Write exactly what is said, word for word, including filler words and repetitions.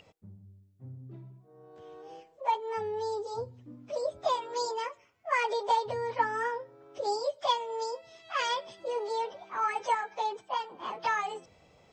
But Mummy ji, please tell me na, what did I do wrong? Please tell me. And you give all chocolates and toys